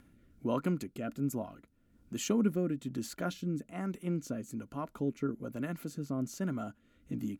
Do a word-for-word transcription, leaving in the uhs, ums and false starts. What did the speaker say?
Welcome to Captain's Log, the show devoted to discussions and insights into pop culture with an emphasis on cinema in the